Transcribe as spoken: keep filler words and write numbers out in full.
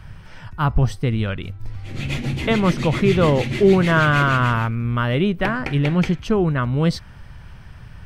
a posteriori. Hemos cogido una maderita y le hemos hecho una muesca